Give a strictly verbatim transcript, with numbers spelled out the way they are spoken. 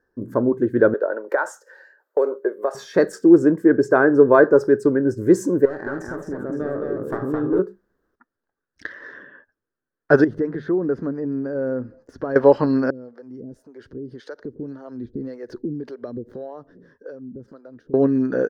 vermutlich wieder mit einem Gast. Und was schätzt du, sind wir bis dahin so weit, dass wir zumindest wissen, wer ernsthaft miteinander verhandeln wird? Also ich denke schon, dass man in äh, zwei Wochen, äh, wenn die ersten Gespräche stattgefunden haben, die stehen ja jetzt unmittelbar bevor, ähm, dass man dann schon äh,